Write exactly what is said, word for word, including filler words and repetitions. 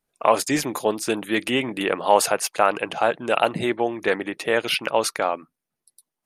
Aus diesem Grund sind wir gegen die im Haushaltsplan enthaltene Anhebung der militärischen Ausgaben.